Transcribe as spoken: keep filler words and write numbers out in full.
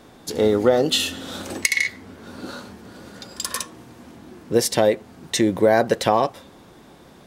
A wrench, this type, to grab the top